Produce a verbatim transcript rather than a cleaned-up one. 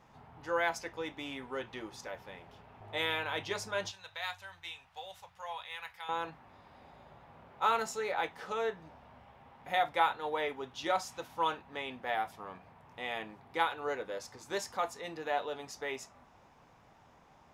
drastically be reduced, I think. And I just mentioned the bathroom being both a Pro and a Con. Honestly, I could have gotten away with just the front main bathroom and gotten rid of this, because this cuts into that living space